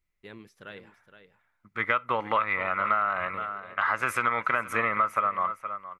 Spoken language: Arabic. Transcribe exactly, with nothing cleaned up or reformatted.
يا عم استريح. بجد والله، يعني انا يعني حاسس ان ممكن اتزنق مثلا